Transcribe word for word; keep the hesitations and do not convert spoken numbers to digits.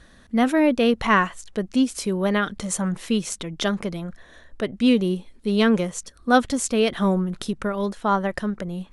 Never a day passed but these two went out to some feast or junketing, but Beauty, the youngest, loved to stay at home and keep her old father company.